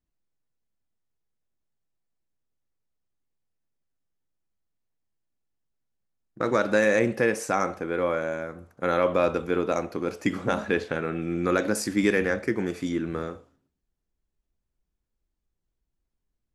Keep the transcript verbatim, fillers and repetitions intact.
Ma guarda, è, è interessante, però è, è una roba davvero tanto particolare, cioè non, non la classificherei neanche come film.